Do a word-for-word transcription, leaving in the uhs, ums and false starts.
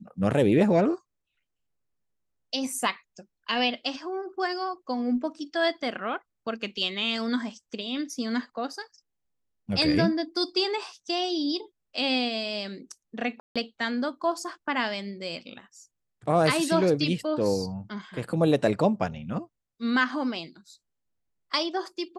¿No revives o algo? Exacto. A ver, es un juego con un poquito de terror, porque tiene unos screams y unas cosas, en Ok. donde tú tienes que ir eh, recolectando cosas para venderlas. Oh, eso Hay sí lo he dos tipos, visto. Que es ajá, como el Lethal Company, ¿no? más o menos. Hay dos tipos